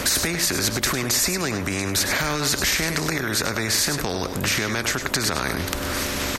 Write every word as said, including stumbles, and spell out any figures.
Spaces between ceiling beams house chandeliers of a simple geometric design.